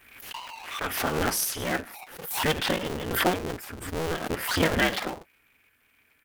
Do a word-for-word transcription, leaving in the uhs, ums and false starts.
Von Massier führte in den folgenden fünf Monaten vier Weltcup.